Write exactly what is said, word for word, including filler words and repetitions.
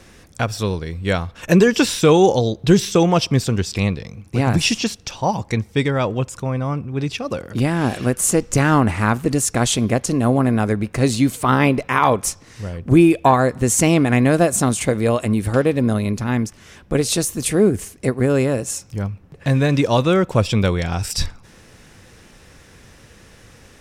Absolutely, yeah. And there's just so there's so much misunderstanding. Like, yeah, we should just talk and figure out what's going on with each other. Yeah, let's sit down, have the discussion, get to know one another, because you find out right. we are the same. And I know that sounds trivial, and you've heard it a million times, but it's just the truth. It really is. Yeah. And then the other question that we asked